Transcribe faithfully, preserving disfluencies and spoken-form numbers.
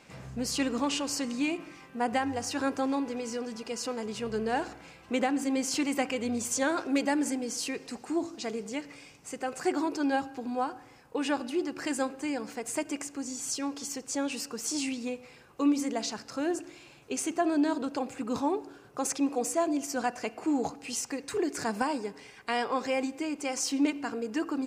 Monsieur le Grand Chancelier, Madame la Surintendante des Maisons d'éducation de la Légion d'honneur, Mesdames et Messieurs les académiciens, Mesdames et Messieurs tout court, j'allais dire, c'est un très grand honneur pour moi aujourd'hui de présenter en fait cette exposition qui se tient jusqu'au six juillet au Musée de la Chartreuse. Et c'est un honneur d'autant plus grand qu'en ce qui me concerne, il sera très court, puisque tout le travail a en réalité été assumé par mes deux comités